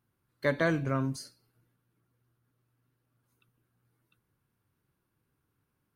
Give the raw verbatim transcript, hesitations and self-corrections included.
Kettle drums